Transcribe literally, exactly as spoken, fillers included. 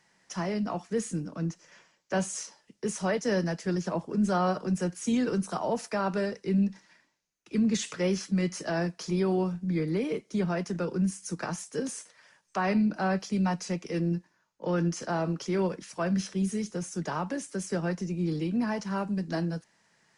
teilen auch Wissen. Und das ist heute natürlich auch unser, unser Ziel, unsere Aufgabe in, im Gespräch mit äh, Cleo Mieulet, die heute bei uns zu Gast ist beim äh, Klima-Check-In. Und ähm, Cleo, ich freue mich riesig, dass du da bist, dass wir heute die Gelegenheit haben, miteinander